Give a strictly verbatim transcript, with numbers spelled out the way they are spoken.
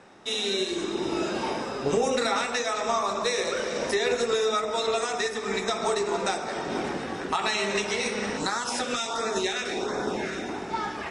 மூன்று ஆண்டு காலமா வந்து தேர்தல் வரும்போதுலதான் தேசிய முன்னணி தான் போட்டிட்டு வந்தாங்க. ஆனா இன்னைக்கு நாசமாக்குறது யாரு?